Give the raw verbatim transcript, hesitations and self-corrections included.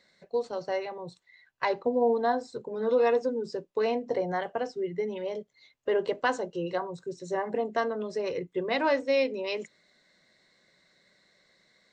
excusa, o sea, digamos, hay como unas, como unos lugares donde usted puede entrenar para subir de nivel, pero ¿qué pasa? Que digamos que usted se va enfrentando, no sé, el primero es de nivel